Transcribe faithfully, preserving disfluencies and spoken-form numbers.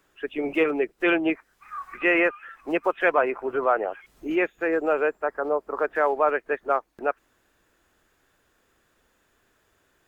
przeciwmgielnych, tylnych, gdzie jest nie potrzeba ich używania. I jeszcze jedna rzecz taka, no trochę trzeba uważać też na, na